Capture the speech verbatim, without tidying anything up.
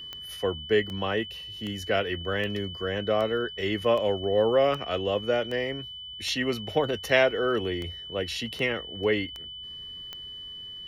for Big Mike. He's got a brand new granddaughter, Ava Aurora. I love that name. She was born a tad early. Like, she can't wait